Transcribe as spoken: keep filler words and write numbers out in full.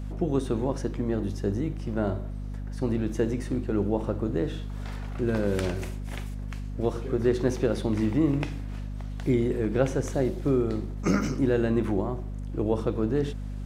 pour recevoir cette lumière du tzaddik qui va, parce qu'on dit le tzaddik, celui qui a le Ruach HaKodesh, le Ruach HaKodesh, l'inspiration divine, et grâce à ça il peut, il a la névoie, le Ruach HaKodesh.